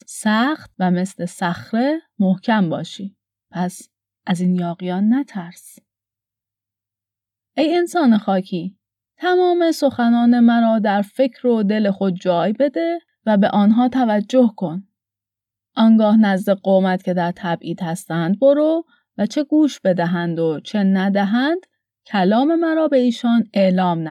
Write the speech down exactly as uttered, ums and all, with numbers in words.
سخت و مثل صخره محکم باشی. پس از این یاغیان نترس. ای انسان خاکی، تمام سخنان مرا در فکر و دل خود جای بده و به آنها توجه کن. آنگاه نزد قومت که در تبعید هستند برو و چه گوش بدهند و چه ندهند کلام مرا به ایشان اعلام